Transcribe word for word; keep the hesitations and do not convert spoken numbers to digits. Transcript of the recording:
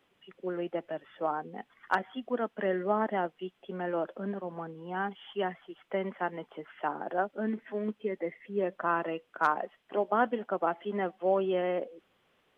traficului de persoane, asigură preluarea victimelor în România și asistența necesară în funcție de fiecare caz. Probabil că va fi nevoie